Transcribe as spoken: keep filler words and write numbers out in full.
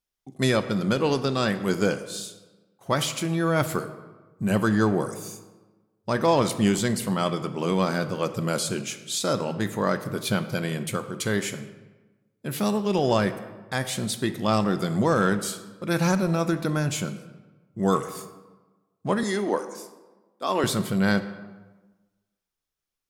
Woke me up in the middle of the night with this: question your effort, never your worth. Like all his musings from out of the blue, I had to let the message settle before I could attempt any interpretation. It felt a little like actions speak louder than words, but it had another dimension: worth. What are you worth? Dollars and finance.